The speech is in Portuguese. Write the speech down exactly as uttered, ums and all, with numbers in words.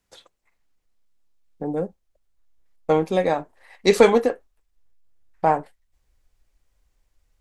entendeu? Foi muito legal. E foi muito. Fala.